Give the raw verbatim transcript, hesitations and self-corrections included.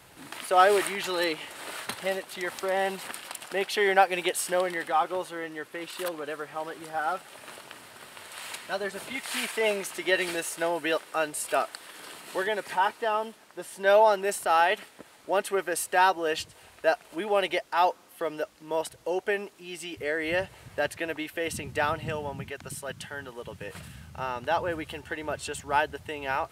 So I would usually hand it to your friend. Make sure you're not going to get snow in your goggles or in your face shield, whatever helmet you have. Now there's a few key things to getting this snowmobile unstuck. We're going to pack down the snow on this side once we've established that we want to get out from the most open, easy area that's going to be facing downhill when we get the sled turned a little bit. Um, that way we can pretty much just ride the thing out